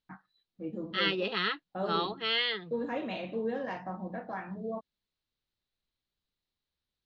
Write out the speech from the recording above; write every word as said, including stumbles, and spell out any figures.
Thì thường, thường à vậy hả? Ừ, ngộ ha. Tôi thấy mẹ tôi là toàn hồi đó toàn mua